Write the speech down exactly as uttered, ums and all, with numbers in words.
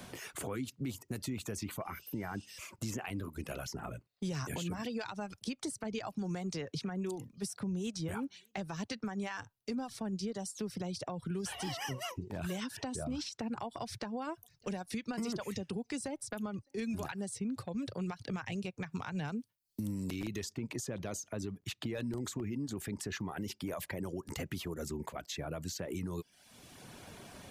freue ich mich natürlich, dass ich vor achtzehn Jahren diesen Eindruck hinterlassen habe. Ja, ja und stimmt. Mario, aber gibt es bei dir auch Momente, ich meine, du bist Comedian, ja. erwartet man ja immer von dir, dass du vielleicht auch lustig bist. ja. Nervt das ja. nicht dann auch auf Dauer? Oder fühlt man sich da unter Druck gesetzt, wenn man irgendwo ja. anders hinkommt und macht immer einen Gag nach dem anderen? Nee, das Ding ist ja das, also ich gehe ja nirgendwo hin, so fängt es ja schon mal an, ich gehe auf keine roten Teppiche oder so ein Quatsch, ja, da bist du ja eh nur